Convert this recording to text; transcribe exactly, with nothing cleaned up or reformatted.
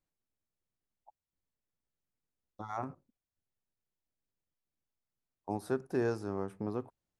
Ah, com certeza, eu acho a mesma coisa.